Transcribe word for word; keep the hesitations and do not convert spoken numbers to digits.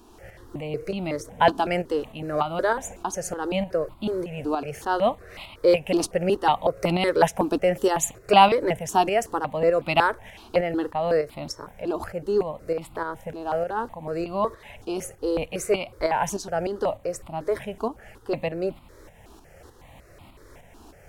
de pymes altamente innovadoras, asesoramiento individualizado eh, que les permita obtener las competencias clave necesarias para poder operar en el mercado de defensa. El objetivo de esta aceleradora, como digo, es eh, ese eh, asesoramiento estratégico que permite